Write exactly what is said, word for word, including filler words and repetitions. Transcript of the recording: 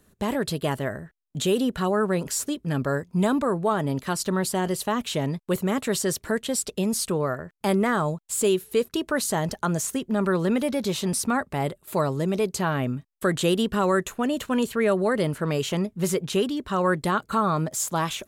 better together. J D Power ranks Sleep Number number one in customer satisfaction with mattresses purchased in-store. And now, save fifty percent on the Sleep Number Limited Edition Smart Bed for a limited time. For J D Power twenty twenty-three award information, visit j d power dot com slash